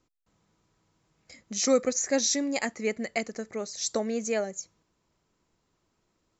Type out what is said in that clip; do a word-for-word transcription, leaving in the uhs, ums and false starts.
джой просто скажи мне ответ на этот вопрос что мне делать